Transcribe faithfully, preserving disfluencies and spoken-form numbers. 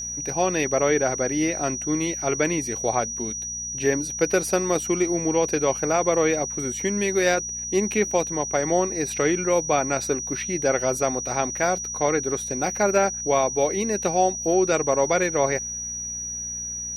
امتحان برای رهبری آنتونی آلبانیزی خواهد بود. جیمز پترسون مسئول امورات داخله برای اپوزیسیون میگوید اینکه فاطمه پیمان اسرائیل را به نسل کشی در غزه متهم کرد کار درست نکرده و با این اتهام او در برابر راه